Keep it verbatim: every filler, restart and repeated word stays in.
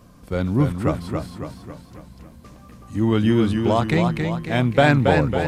Then roof trusses. You will use blocking and band board.